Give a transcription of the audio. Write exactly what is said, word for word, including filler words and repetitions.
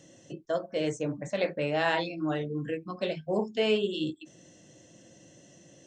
TikTok que siempre se le pega a alguien o algún ritmo que les guste y,